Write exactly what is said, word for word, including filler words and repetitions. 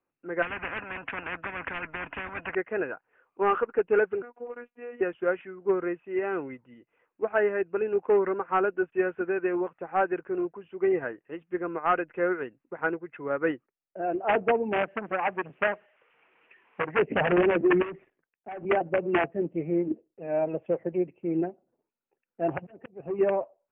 magaalada Edmonton ee gobolka Alberta ee waddanka Canada waan khadka telefoonka ku wareejiyay su'aashii ugu horeysay aan weydiiyay waxay ahayd bal inuu ka warramo xaaladda siyaasadeed ee waqti xaadirkan uu ku sugan yahay xisbiga mucaaradka ee ucid waxaanu ku jawaabay aad baad u mahadsantahay cabdirasaaq wargeyska xorriyadda aad iyo aad baad u mahadsantihiin la soo xidhiidhkiina haddaan ka bixiyo